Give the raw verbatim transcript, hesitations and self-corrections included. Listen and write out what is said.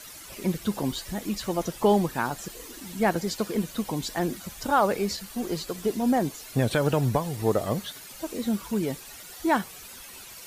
in de toekomst. Hè? Iets voor wat er komen gaat. Ja, dat is toch in de toekomst. En vertrouwen is, hoe is het op dit moment? Ja, zijn we dan bang voor de angst? Dat is een goeie. Ja,